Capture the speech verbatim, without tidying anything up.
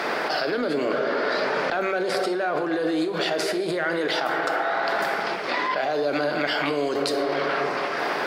هذا مذموم. أما الاختلاف الذي يبحث فيه عن الحق فهذا محمود.